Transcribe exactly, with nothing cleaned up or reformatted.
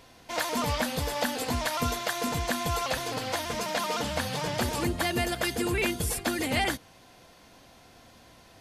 وانت ما لقيت وين تسكن هاد